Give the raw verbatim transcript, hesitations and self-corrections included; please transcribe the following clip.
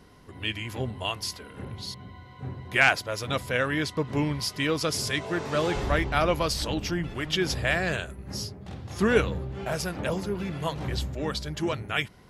for medieval monsters. Gasp as a nefarious baboon steals a sacred relic right out of a sultry witch's hands. Thrill as an elderly monk is forced into a knife